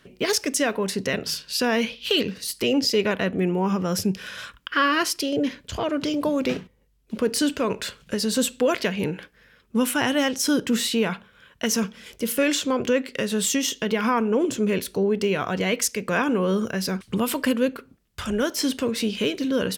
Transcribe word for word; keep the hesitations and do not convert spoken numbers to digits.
jeg skal til at gå til dans, så er jeg helt stensikkert, at min mor har været sådan, ah Stine, tror du, det er en god idé? På et tidspunkt, altså, så spurgte jeg hende, hvorfor er det altid, du siger, altså, det føles som om, du ikke altså, synes, at jeg har nogen som helst gode idéer, og at jeg ikke skal gøre noget. Altså, hvorfor kan du ikke på noget tidspunkt sige, hey, det lyder da